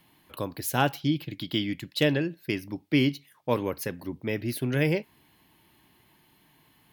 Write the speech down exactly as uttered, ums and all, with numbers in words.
کام کے ساتھ ہی کھڑکی کے یوٹیوب چینل، فیس بک پیج اور واٹس ایپ گروپ میں بھی سن رہے ہیں۔